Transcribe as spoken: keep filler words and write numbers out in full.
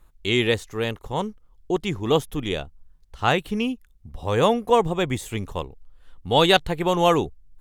এই ৰেষ্টুৰেণ্টখন অতি হুলস্থূলীয়া, ঠাইখিনি ভয়ংকৰভাৱে বিশৃংখল, মই ইয়াত থাকিব নোৱাৰোঁ।